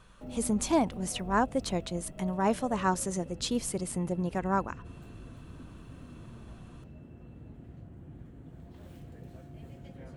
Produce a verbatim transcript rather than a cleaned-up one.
His intent was to rob the churches and rifle the houses of the chief citizens of Nicaragua.